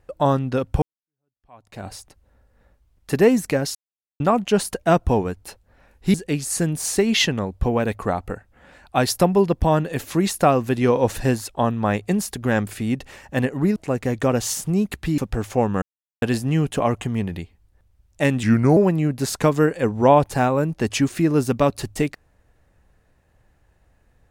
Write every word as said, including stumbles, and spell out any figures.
on the Poetry podcast. Today's guest is not just a poet, he's a sensational poetic rapper. I stumbled upon a freestyle video of his on my Instagram feed, and it reeled like I got a sneak peek of a performer that is new to our community. And you know when you discover a raw talent that you feel is about to take